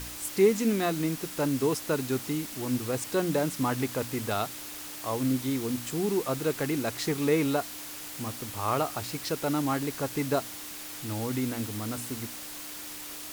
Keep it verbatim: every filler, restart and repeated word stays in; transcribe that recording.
ಸ್ಟೇಜಿನ ಮ್ಯಾಲ್ ನಿಂತ್ ತನ್ ದೋಸ್ತರ್ ಜೊತಿ ಒಂದ್ ವೆಸ್ಟರ್ನ್ ಡ್ಯಾನ್ಸ್ ಮಾಡ್ಲಿಕತ್ತಿದ್ದ. ಅವ್ನಿಗಿ ಒಂಚೂರು ಅದ್ರ ಕಡಿ ಲಕ್ಷಿರ್ಲೇ ಇಲ್ಲ ಮತ್ ಭಾಳ ಅಶಿಕ್ಷತನ ಮಾಡ್ಲಿಕತ್ತಿದ್ದ. ನೋಡಿ ನಂಗ್ ಮನಸ್ಸಿಗಿ